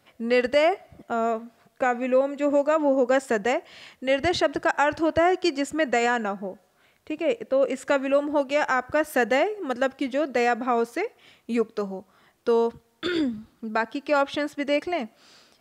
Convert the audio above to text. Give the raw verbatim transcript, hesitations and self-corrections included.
निर्दय का विलोम जो होगा वो होगा सदय। निर्दय शब्द का अर्थ होता है कि जिसमें दया न हो, ठीक है, तो इसका विलोम हो गया आपका सदय, मतलब कि जो दया भाव से युक्त हो। तो बाकी के ऑप्शंस भी देख लें।